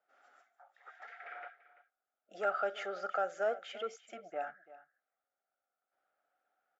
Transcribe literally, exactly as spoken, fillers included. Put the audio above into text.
Я хочу заказать через тебя.